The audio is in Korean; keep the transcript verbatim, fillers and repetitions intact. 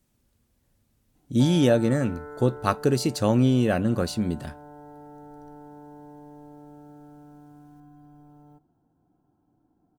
이 이야기는 곧 밥그릇이 정의라는 것입니다.